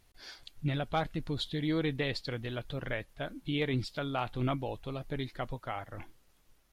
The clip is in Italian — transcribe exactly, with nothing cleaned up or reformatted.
Nella parte posteriore destra della torretta vi era installata una botola per il capocarro.